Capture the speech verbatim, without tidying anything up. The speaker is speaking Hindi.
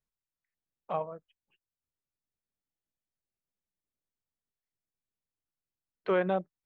आवाज। तो है ना,